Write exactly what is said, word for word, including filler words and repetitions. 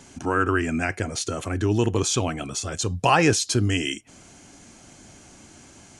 embroidery and that kind of stuff. And I do a little bit of sewing on the side. So bias to me